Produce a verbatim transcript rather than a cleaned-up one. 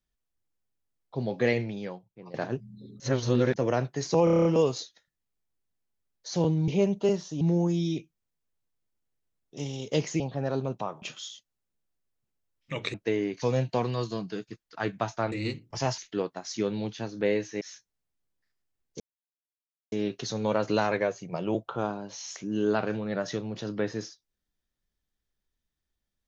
como gremio general. O sea, los restaurantes solos son gentes y muy eh, exigen en general mal pagos. Okay. De, son entornos donde hay bastante sí. o sea, explotación muchas veces, eh, que son horas largas y malucas. La remuneración muchas veces